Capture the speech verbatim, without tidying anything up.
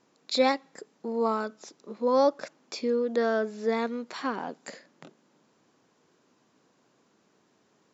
Jack was walked to the theme park.